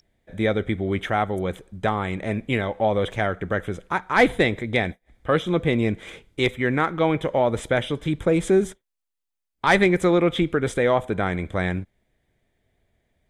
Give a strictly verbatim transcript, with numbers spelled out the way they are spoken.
the other people we travel with dine, and, you know, all those character breakfasts. I, I think, again, personal opinion, if you're not going to all the specialty places, I think it's a little cheaper to stay off the dining plan.